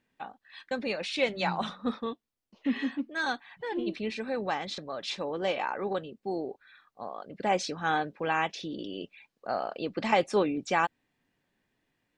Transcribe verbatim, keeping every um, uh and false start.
跟朋友炫耀。那那你平时会玩什么球类啊？如果你不呃你不太喜欢普拉提，呃也不太做瑜伽，